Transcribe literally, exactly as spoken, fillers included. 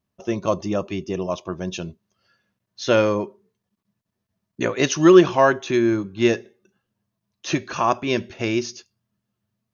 thing called D L P, data loss prevention. So, you know, it's really hard to get to copy and paste